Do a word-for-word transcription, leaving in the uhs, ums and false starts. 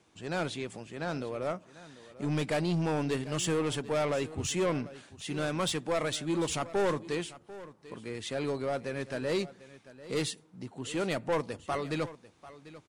funcionar, sigue funcionando, ¿verdad? Y un mecanismo donde no solo se puede dar la discusión, sino además se pueda recibir los aportes, porque si algo que va a tener esta ley es discusión y aportes. Para de los